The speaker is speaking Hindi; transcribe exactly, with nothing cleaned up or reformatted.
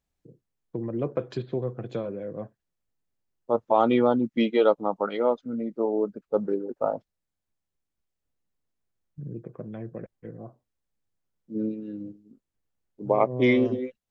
तो मतलब पच्चीस सौ का खर्चा आ जाएगा। पर पानी वानी पी के रखना पड़ेगा उसमें, नहीं तो वो दिक्कत दे देता है। ये तो करना ही पड़ेगा। हम्म, बाकी हाँ,